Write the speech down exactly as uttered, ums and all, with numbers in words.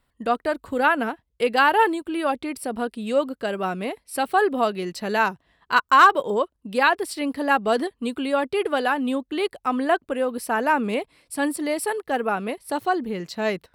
Doctor Khurana एगारह न्यूक्लियॉटिडसभक योग करबामे सफल भऽ गेल छलाह आ आब ओ ज्ञात शृंखलाबद्ध न्यूक्लियॉटिड वला न्यूक्लिक अम्लक प्रयोगशालामे संश्लेषण करबामे सफल भेल छथि।